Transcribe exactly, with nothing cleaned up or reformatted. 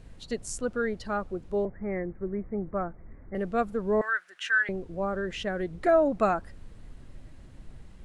its slippery top with both hands, releasing Buck, and above the roar of the churning water shouted, "Go, Buck!"